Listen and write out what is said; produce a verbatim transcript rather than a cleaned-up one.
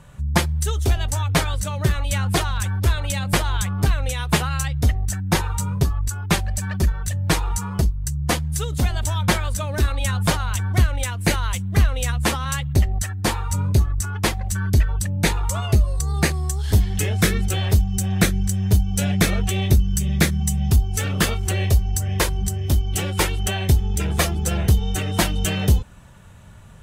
Two trailer park girls go round the outside, round the outside, round the outside. Two trailer park girls go round the outside, round the outside, round the outside. Guess who's back, back again? Tell a friend. Guess who's back, guess who's back, guess who's back.